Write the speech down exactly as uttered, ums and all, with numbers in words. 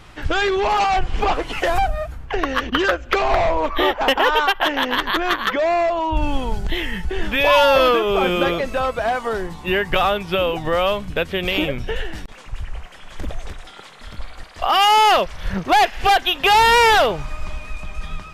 They won! Fuck yeah! Let's go! Let's go! Dude! Oh, this is our second dub ever. You're Gonzo, bro. That's your name. Oh! Let's fucking go!